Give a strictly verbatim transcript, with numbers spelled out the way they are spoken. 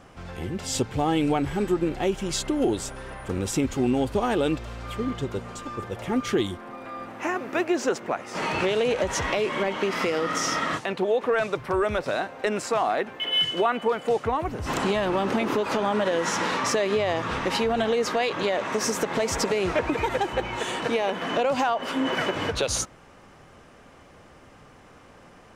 and supplying one hundred eighty stores from the central North Island through to the tip of the country. How big is this place? Really, it's eight rugby fields. And to walk around the perimeter inside, one point four kilometres? Yeah, one point four kilometres. So yeah, if you want to lose weight, yeah, this is the place to be. Yeah, it'll help. Just